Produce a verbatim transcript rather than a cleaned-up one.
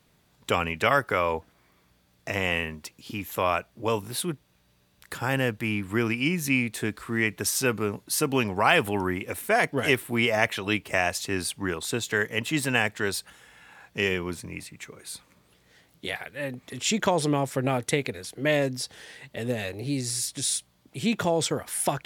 Donnie Darko, and he thought, well, this would kind of be really easy to create the sibling, sibling rivalry effect right. if we actually cast his real sister, and she's an actress. It was an easy choice. Yeah, and she calls him out for not taking his meds, and then he's just he calls her a fuck